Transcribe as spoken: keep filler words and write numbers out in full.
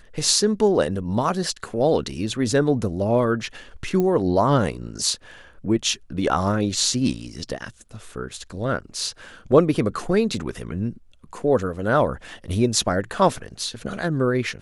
His simple and modest qualities resembled the large, pure lines which the eye seized at the first glance. One became acquainted with him in a quarter of an hour, and he inspired confidence, if not admiration.